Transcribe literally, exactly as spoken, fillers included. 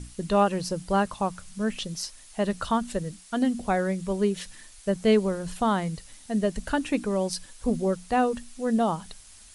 The daughters of Black Hawk merchants had a confident, uninquiring belief that they were refined, and that the country girls who worked out were not.